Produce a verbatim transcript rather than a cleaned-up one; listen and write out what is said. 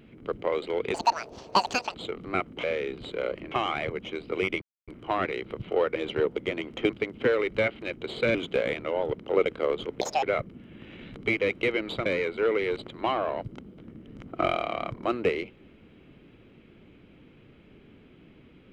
proposal is of Mapes uh, in Pi, which is the leading party for Ford and Israel, beginning to think fairly definite to Tuesday, and all the politicos will be stirred up. Be to give him Sunday as early as tomorrow, uh, Monday,